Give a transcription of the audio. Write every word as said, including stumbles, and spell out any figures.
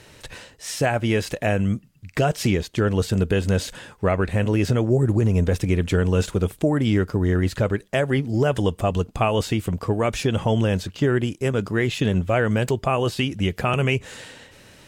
savviest and gutsiest journalist in the business. Robert Henley is an award-winning investigative journalist with a forty-year career. He's covered every level of public policy, from corruption, homeland security, immigration, environmental policy, the economy.